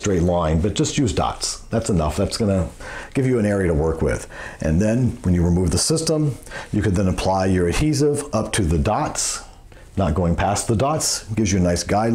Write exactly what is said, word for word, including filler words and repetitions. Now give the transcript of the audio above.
straight line, but just use dots. That's enough. That's going to give you an area to work with. And then when you remove the system, you could then apply your adhesive up to the dots, not going past the dots. Gives you a nice guide